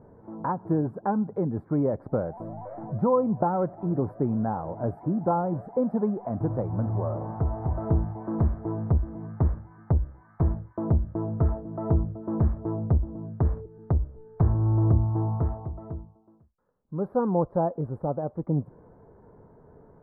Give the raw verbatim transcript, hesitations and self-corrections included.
Actors and industry experts. Join Barrett Edelstein now as he dives into the entertainment world. Musa Motha is a South African